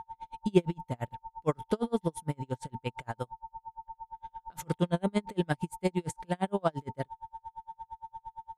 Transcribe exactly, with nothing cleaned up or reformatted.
y evitar por todos los medios el pecado. Afortunadamente el magisterio es claro al determinar